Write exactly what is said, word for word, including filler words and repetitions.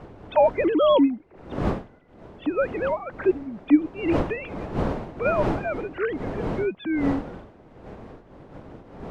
talking about? She's like, you know, I couldn't do anything. Well, having a drink is good too.